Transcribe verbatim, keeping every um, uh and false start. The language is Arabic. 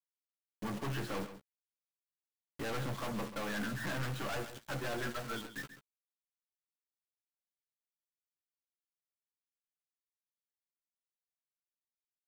ونخش سوا. يا باشا نخبط سوا يعني انا مش عايز حد يعلمنا احنا الاثنين.